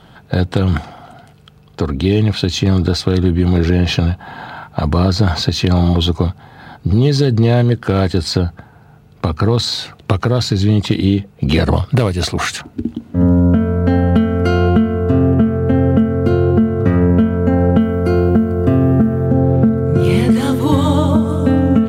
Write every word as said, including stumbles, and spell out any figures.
Это Тургенев сочинил для своей любимой женщины, Абаза сочинил музыку. Дни за днями катятся. Покрас, Покрас, извините, и Герман. Давайте слушать.